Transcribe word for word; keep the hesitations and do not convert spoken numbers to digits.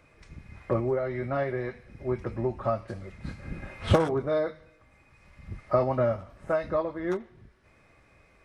but we are united with the blue continent. So with that, I want to thank all of you.